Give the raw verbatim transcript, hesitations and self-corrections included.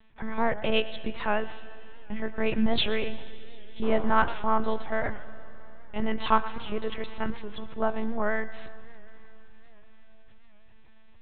Her heart ached because, in her great misery, he had not fondled her and intoxicated her senses with loving words.